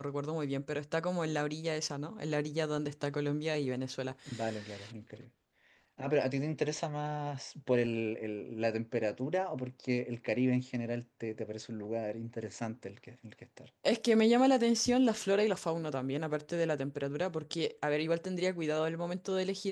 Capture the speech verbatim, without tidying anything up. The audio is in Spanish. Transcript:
recuerdo muy bien, pero está como en la orilla esa, ¿no? En la orilla donde está Colombia y Venezuela. Vale, claro, me interesa. Ah, pero ¿a ti te interesa más por el, el- la temperatura o porque el Caribe en general te, te parece un lugar interesante el que, el que estar? Es que me llama la atención la flora y la fauna también, aparte de la temperatura, porque, a ver, igual tendría cuidado al momento de elegir